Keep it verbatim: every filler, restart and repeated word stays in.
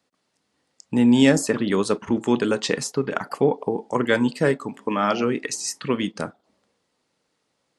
Nenia serioza pruvo de la ĉeesto de akvo aŭ organikaj komponaĵoj estis trovita.